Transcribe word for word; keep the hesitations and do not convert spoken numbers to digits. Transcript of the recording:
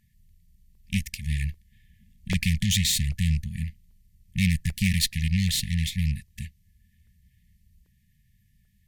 Itkivään, oikein tosissaan tempuen, niin että kieriskeli maassa enes rinnettä.